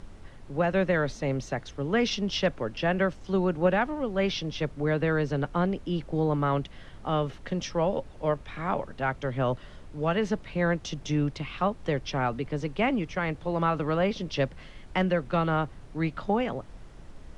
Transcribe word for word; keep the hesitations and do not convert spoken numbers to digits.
Whether they're a same-sex relationship or gender fluid, whatever relationship where there is an unequal amount of control or power, Doctor Hill, what is a parent to do to help their child? Because, again, you try and pull them out of the relationship, and they're gonna recoil.